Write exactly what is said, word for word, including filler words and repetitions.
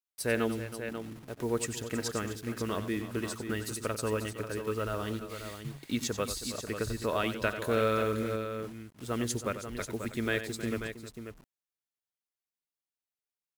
se jenom, se jenom Apple Watch už taky dneska mají výkonu, aby byli schopni něco zpracovat, nějaké tady to zadávání. I třeba z aplikací to A I, tak um, za mě super. Tak uvidíme, jak se s tím